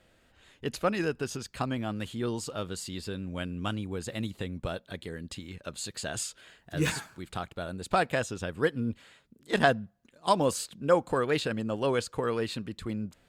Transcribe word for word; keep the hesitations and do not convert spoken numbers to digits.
It's funny that this is coming on the heels of a season when money was anything but a guarantee of success. As yeah. we've talked about in this podcast, as I've written, it had almost no correlation. I mean, the lowest correlation between